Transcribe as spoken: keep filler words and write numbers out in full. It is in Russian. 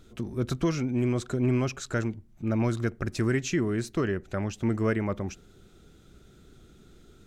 Это тоже немножко, немножко, скажем, на мой взгляд, противоречивая история, потому что мы говорим о том, что